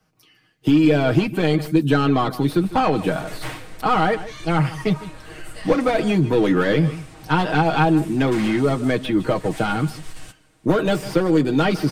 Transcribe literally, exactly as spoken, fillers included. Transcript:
He uh, he thinks that Jon Moxley should apologize. All right, all right. What about you, Bully Ray? I, I, I know you. I've met you a couple times. Weren't necessarily the nicest